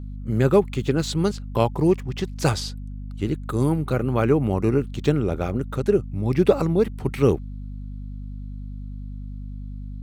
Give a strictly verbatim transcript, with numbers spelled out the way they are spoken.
مےٚ گوٚو کچنس منٛز کاکروچ ؤچھتھ ژس ییٚلہ کٲم کرن والیو ماڈیولر کچن لگاونہٕ خٲطرٕ موجودٕ المارِ پھُٹرٲو۔